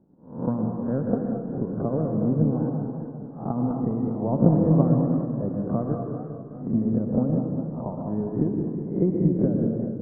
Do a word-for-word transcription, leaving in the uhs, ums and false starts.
haircut, color, and even laugh. On the stage, welcome to environment. As you cover, to make an appointment, call three oh two, eight two seven,